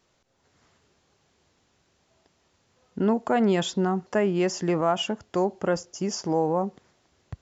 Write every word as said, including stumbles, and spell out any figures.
ну конечно то если ваших то прости слово